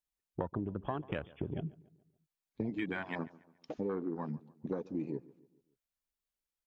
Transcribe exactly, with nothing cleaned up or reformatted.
Welcome to the podcast, Julian. Thank you, Daniel. Hello, everyone. Glad to be here.